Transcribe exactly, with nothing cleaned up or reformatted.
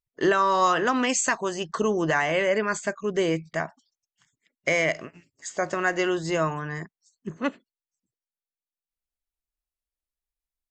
L'ho l'ho messa così cruda, è è rimasta crudetta. È stata una delusione.